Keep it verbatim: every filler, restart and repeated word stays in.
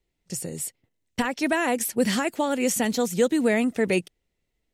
Pack your bags with high-quality essentials you'll be wearing for vacation.